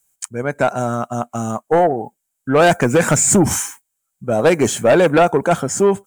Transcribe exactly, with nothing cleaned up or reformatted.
באמת האור לא היה כזה חשוף, והרגש והלב לא היה כל כך חשוף,